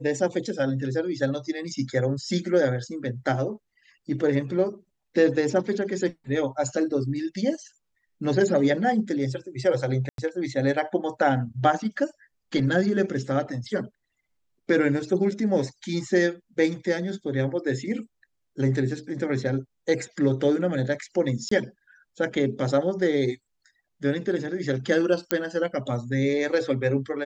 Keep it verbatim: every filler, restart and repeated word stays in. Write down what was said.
de esa fecha, o sea, la inteligencia artificial no tiene ni siquiera un ciclo de haberse inventado. Y, por ejemplo, desde esa fecha que se creó hasta el dos mil diez, no se sabía nada de inteligencia artificial. O sea, la inteligencia artificial era como tan básica que nadie le prestaba atención. Pero en estos últimos quince veinte años, podríamos decir, la inteligencia artificial explotó de una manera exponencial. O sea, que pasamos de, de una inteligencia artificial que a duras penas era capaz de resolver un problema